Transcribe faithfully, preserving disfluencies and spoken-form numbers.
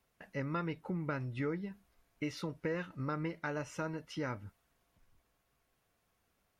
est Mame Coumba Ndoye et son père Mame Alassane Thiaw.